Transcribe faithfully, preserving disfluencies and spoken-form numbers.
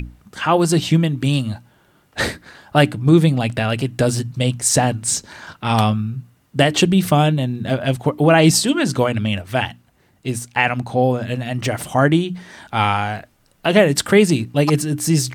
how is a human being like moving like that? Like, it doesn't make sense. Um, that should be fun. And uh, of course, what I assume is going to main event is Adam Cole and, and Jeff Hardy. Uh, again, it's crazy. Like, it's it's these